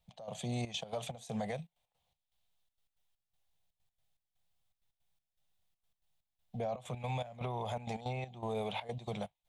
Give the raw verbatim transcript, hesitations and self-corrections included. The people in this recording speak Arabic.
تعرفيه شغال في نفس المجال؟ بيعرفوا ان هم يعملوا هاند ميد والحاجات دي كلها.